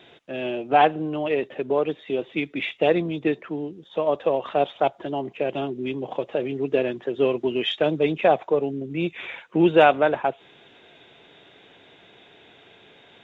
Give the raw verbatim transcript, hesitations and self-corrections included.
وزن و اعتبار سیاسی بیشتری میده تو ساعات آخر ثبت نام کردن، گویی مخاطبین رو در انتظار گذاشتن و اینکه افکار عمومی روز اول حس